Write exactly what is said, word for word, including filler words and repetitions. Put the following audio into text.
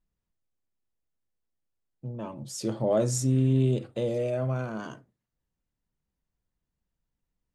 Não, cirrose é uma.